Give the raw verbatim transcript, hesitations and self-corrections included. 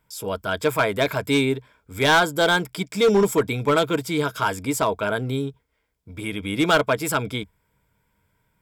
स्वताच्या फायद्याखातीर व्याज दरांत कितलीं म्हूण फटिंगपणां करचीं ह्या खाजगी सावकारांनी. भिरभिरी मारपाची सामकी.